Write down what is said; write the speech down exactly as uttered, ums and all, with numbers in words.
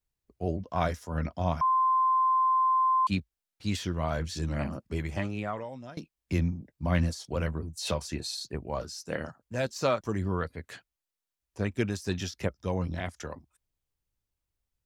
old eye for an eye. He, he survives in a, maybe hanging out all night in minus whatever Celsius it was there. That's uh, pretty horrific. Thank goodness they just kept going after him.